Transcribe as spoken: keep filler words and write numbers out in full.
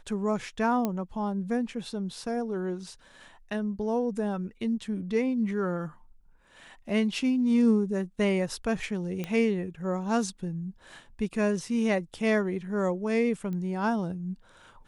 to rush down upon venturesome sailors and blow them into danger. And she knew that they especially hated her husband because he had carried her away from the island